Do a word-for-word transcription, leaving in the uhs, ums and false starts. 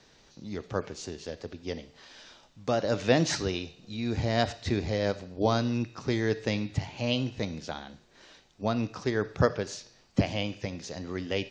your purposes at the beginning. But eventually, you have to have one clear thing to hang things on, one clear purpose to hang things and relate